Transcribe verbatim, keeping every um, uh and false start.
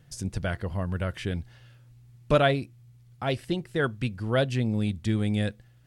in tobacco harm reduction. But I I think they're begrudgingly doing it